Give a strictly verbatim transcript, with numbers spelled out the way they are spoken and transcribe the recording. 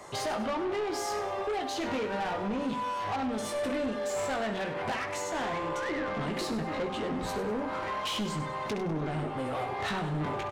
Sup, Bombers? Where'd she be without me? On the street, selling her backside. Like some pigeons, though. She's a dole out the old panel.